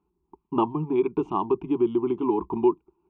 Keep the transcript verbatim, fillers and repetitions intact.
നമ്മൾ നേരിട്ട സാമ്പത്തിക വെല്ലുവിളികൾ ഓർക്കുമ്പോൾ